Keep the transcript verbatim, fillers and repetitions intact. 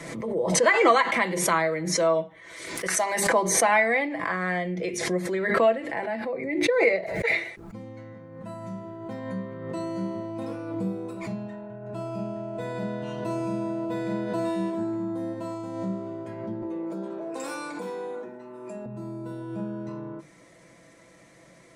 the water, that, you know, that kind of siren. So the song is called Siren, and it's roughly recorded, and I hope you enjoy it.